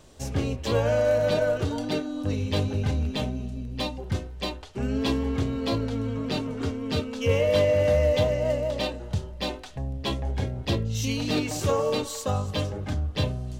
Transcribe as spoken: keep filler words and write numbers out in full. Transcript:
She's so soft,